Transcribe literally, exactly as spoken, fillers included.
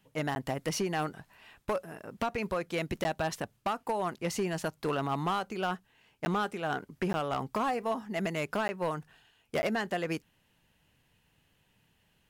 emäntä, että siinä on, papinpoikien pitää päästä pakoon ja siinä sattuu olemaan maatila ja maatilan pihalla on kaivo, ne menee kaivoon ja emäntä levittää